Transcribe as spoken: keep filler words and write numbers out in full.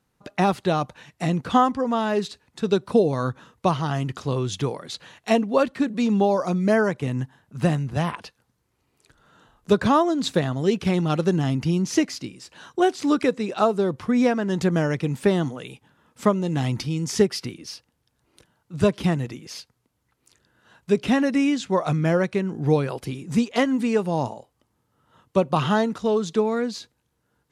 effed up and compromised to the core behind closed doors. And what could be more American than that? The Collins family came out of the nineteen sixties. Let's look at the other preeminent American family from the nineteen sixties. The Kennedys. The Kennedys were American royalty, the envy of all. But behind closed doors,